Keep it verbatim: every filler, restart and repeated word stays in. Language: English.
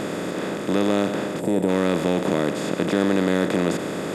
Lilla Theodora Volkwarts, a German-American with